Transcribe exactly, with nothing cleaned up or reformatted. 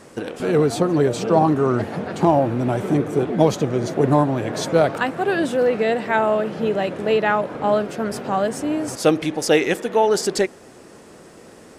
It was certainly a stronger tone than I think that most of us would normally expect. I thought it was really good how he like laid out all of Trump's policies. Some people say if the goal is to take